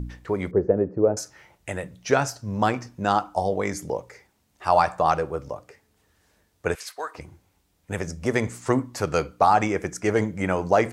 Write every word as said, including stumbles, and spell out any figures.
to what you presented to us, and it just might not always look how I thought it would look. But if it's working, and if it's giving fruit to the body, if it's giving, you know, life